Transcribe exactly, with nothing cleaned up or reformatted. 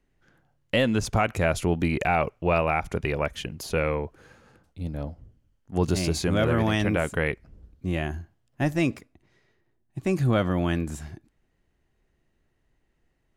And this podcast will be out well after the election. So, you know, we'll just hey, assume that everything wins, turned out great. Yeah. I think I think whoever wins